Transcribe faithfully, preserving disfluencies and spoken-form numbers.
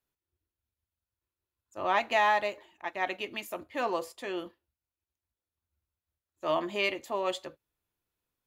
So I got it. I got to get me some pillows too. So I'm headed towards the